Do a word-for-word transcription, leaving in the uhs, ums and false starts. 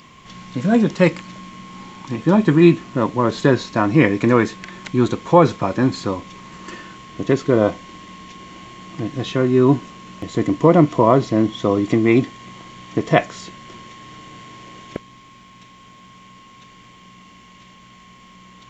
If you like to take, if you like to read uh, what it says down here, you can always use the pause button. So we're just gonna I'll show you, so you can put on pause, and so you can read the text.